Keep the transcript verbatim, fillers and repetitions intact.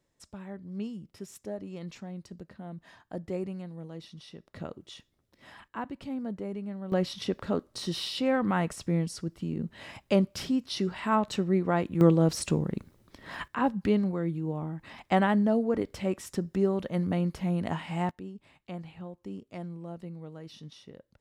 inspired me to study and train to become a dating and relationship coach. I became a dating and relationship coach to share my experience with you and teach you how to rewrite your love story. I've been where you are, and I know what it takes to build and maintain a happy and healthy and loving relationship.